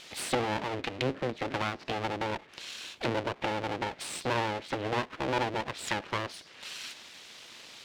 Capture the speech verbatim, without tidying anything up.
So um, you can decrease your velocity a little bit and move up there a little bit slower, so you're not a little bit of surplus.